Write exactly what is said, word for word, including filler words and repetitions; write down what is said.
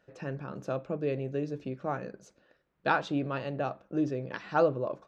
ten pounds, so I'll probably only lose a few clients. But actually, you might end up losing a hell of a lot of